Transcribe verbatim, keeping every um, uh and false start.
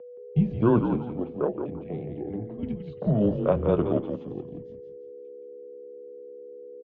These villages were self-contained and included schools and medical facilities.